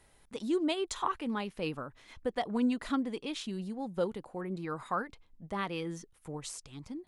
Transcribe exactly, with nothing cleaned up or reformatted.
that you may talk in my favor, but that when you come to the issue, you will vote according to your heart, that is, for Stanton?